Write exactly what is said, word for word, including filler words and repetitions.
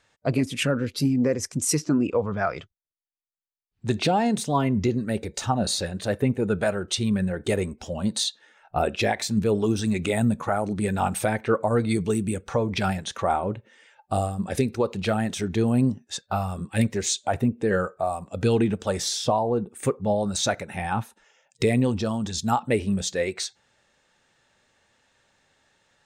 against a Chargers team that is consistently overvalued. The Giants line didn't make a ton of sense. I think they're the better team and they're getting points. Uh, Jacksonville losing again, the crowd will be a non-factor, arguably be a pro-Giants crowd. Um, I think what the Giants are doing, um, I think there's, I think their um, ability to play solid football in the second half. Daniel Jones is not making mistakes.